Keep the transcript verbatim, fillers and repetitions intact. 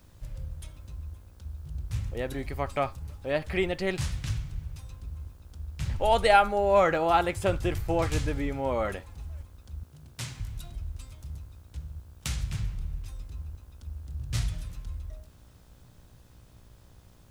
Og jeg bruker farta. Og jeg kliner til. Å, det er mål! Og Alex Hunter får sitt debutmål.